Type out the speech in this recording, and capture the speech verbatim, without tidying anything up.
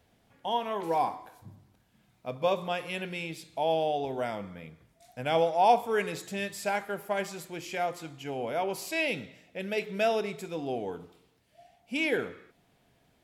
on a rock above my enemies all around me. And I will offer in his tent sacrifices with shouts of joy. I will sing and make melody to the Lord. Hear,